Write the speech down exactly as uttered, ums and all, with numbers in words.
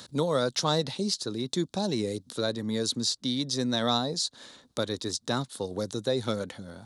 Nora tried hastily to palliate Vladimir's misdeeds in their eyes, but it is doubtful whether they heard her.